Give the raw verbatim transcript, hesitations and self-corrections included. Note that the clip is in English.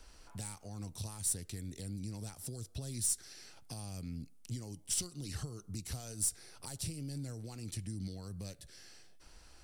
that Arnold Classic, and and you know that fourth place um you know certainly hurt, because I came in there wanting to do more, but